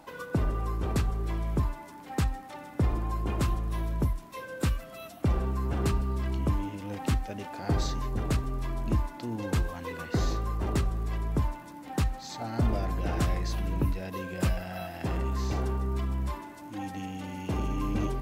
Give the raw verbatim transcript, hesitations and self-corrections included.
Gila, kita dikasih gituan guys. Sabar guys, belum jadi guys.